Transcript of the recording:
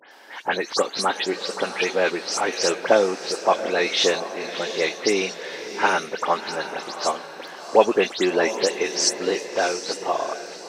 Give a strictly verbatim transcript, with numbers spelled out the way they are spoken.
And it's got some attributes of the country where its I S O codes, the population in twenty eighteen, and the continent that it's on. What we're going to do later is split those apart.